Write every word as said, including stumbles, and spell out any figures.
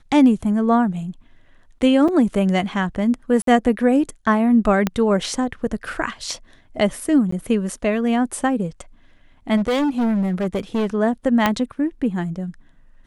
anything alarming. The only thing that happened was that the great iron-barred door shut with a crash as soon as he was fairly outside it, and then he remembered that he had left the magic root behind him.